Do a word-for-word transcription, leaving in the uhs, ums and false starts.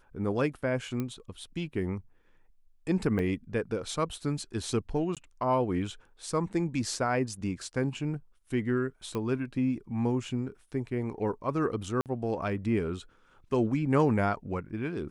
and the like fashions of speaking intimate that the substance is supposed always something besides the extension, figure, solidity, motion, thinking, or other observable ideas, though we know not what it is.